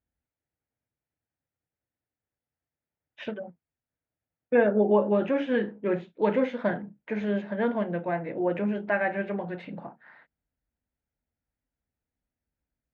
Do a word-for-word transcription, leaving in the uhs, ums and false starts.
是的。对，我我我就是有我就是很就是很认同你的观点，我就是大概就是这么个情况。